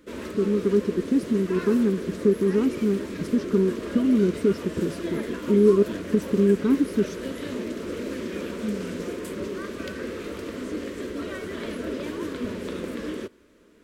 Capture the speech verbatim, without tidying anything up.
Ну, давайте по-честному, глобально, все это ужасно, слишком темное все, что происходит. И вот просто мне кажется, что...